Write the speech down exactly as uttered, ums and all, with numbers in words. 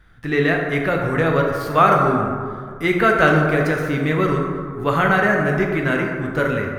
असलेल्या एका घोड्यावर स्वार होऊन एका तालुक्याच्या सीमेवरून वाहणाऱ्या नदीकिनारी उतरले.